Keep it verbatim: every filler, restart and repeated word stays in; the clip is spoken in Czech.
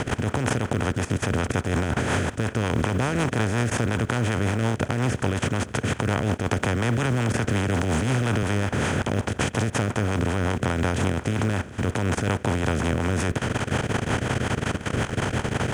do konce roku dva tisíce dvacet jedna. Této globální krizi se nedokáže vyhnout ani společnost Škoda Auto. Také my budeme muset výrobu výhledově od čtyřicátého druhého kalendářního týdne do konce roku výrazně omezit.